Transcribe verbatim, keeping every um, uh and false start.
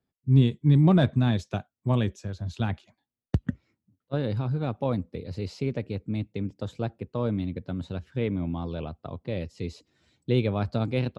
niin, niin monet näistä valitsee sen Slackin. Toi on ihan hyvä pointti. Ja siis siitäkin, että miettii, miten tuossa Slack toimii niin tämmöisellä freemium-mallilla, että okei, että siis liikevaihtohan kertoo